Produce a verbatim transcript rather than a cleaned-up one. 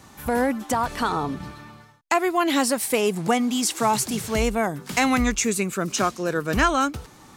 fur dot com. Everyone has a fave Wendy's Frosty flavor. And when you're choosing from chocolate or vanilla,